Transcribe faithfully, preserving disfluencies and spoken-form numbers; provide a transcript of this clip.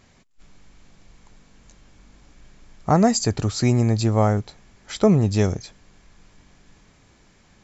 а настя трусы не надевают что мне делать